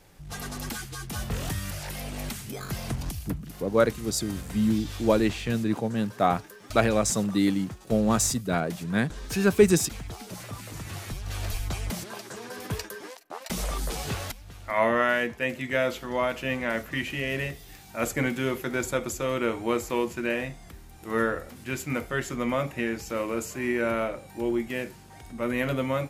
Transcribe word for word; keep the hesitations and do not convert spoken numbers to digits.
público. Agora que você ouviu o Alexandre comentar da relação dele com a cidade, né? Você já fez esse... Alright, thank you guys for watching. I appreciate it. That's going to do it for this episode of What Sold Today. We're just in the first of the month here, so let's see uh, what we get by the end of the month.